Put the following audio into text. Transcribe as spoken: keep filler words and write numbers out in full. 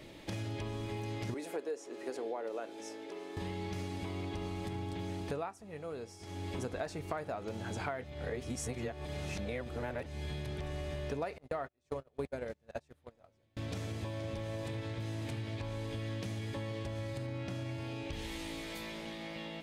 The reason for this is because of wider lens. The last thing to notice is that the S G five thousand has a higher heat sink. The light and dark is shown way better than the S G four thousand.